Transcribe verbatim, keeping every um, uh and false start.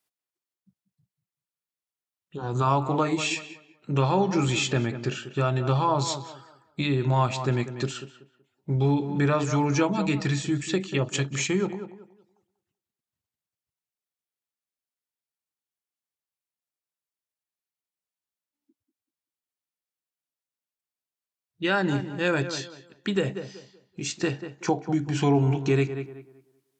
Yani daha kolay iş, daha ucuz iş demektir. Yani daha az e, maaş demektir. Bu biraz yorucu ama getirisi yüksek. Yapacak bir şey yok. Yani evet. Bir de işte çok büyük bir sorumluluk